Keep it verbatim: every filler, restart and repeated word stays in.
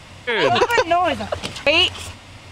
What noise? Wait.